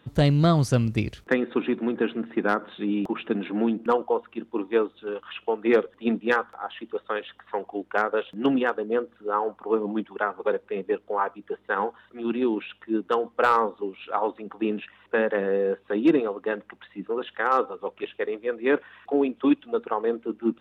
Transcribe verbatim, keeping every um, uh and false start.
tem mãos a medir. Têm surgido muitas necessidades e custa-nos muito não conseguir, por vezes, responder de imediato às situações que são colocadas. Nomeadamente, há um problema muito grave agora que tem a ver com a habitação. Senhorios que dão prazos aos inquilinos para saírem, alegando que precisam das casas ou que as querem vender, com o intuito, naturalmente, de